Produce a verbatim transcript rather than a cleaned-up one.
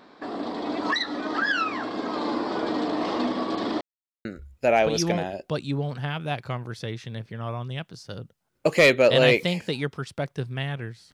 that I but was gonna. But you won't have that conversation if you're not on the episode. Okay, but and like, I think that your perspective matters.